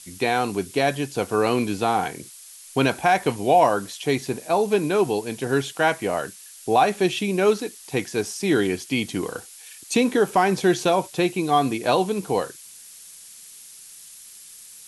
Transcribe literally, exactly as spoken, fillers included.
down with gadgets of her own design. When a pack of wargs chase an elven noble into her scrapyard, life as she knows it takes a serious detour. Tinker finds herself taking on the elven court.